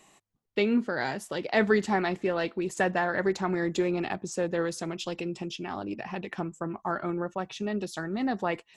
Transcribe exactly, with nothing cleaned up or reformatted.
thing for us. Like every time I feel like we said that, or every time we were doing an episode, there was so much like intentionality that had to come from our own reflection and discernment of like,